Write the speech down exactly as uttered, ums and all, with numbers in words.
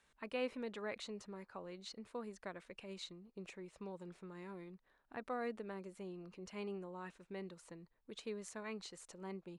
I gave him a direction to my college, and for his gratification, in truth more than for my own, I borrowed the magazine containing the Life of Mendelssohn, which he was so anxious to lend me.